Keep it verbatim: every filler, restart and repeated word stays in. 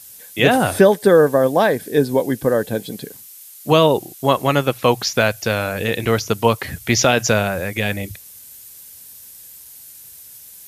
Yeah. The filter of our life is what we put our attention to. Well, one of the folks that uh, endorsed the book, besides uh, a guy named